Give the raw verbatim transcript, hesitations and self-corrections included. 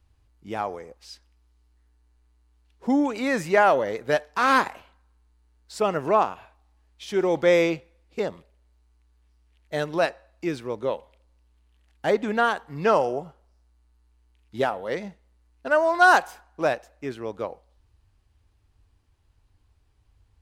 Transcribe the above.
Yahweh is. Who is Yahweh that I, son of Ra, should obey him and let Israel go? I do not know Yahweh, and I will not let Israel go.